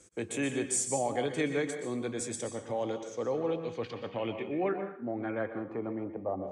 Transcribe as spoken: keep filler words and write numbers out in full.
betydligt svagare tillväxt under det sista kvartalet förra året och första kvartalet i år. Många räknar till och med inte bara med